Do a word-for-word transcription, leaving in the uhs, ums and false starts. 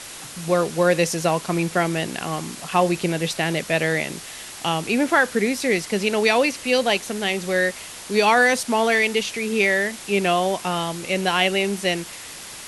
where where this is all coming from and um, how we can understand it better. And um, even for our producers, because, you know, we always feel like sometimes we're, we are a smaller industry here, you know, um, in the islands, and